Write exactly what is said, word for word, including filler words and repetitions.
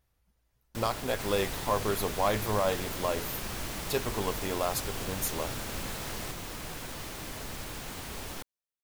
Naknek Lake harbors a wide variety of life, typical of the Alaska Peninsula.